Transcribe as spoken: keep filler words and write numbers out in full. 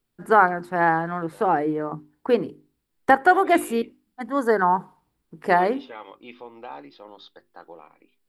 zona, cioè non lo so io. Quindi, tartarughe sì, Quindi, meduse no, quindi ok? diciamo, i fondali sono spettacolari.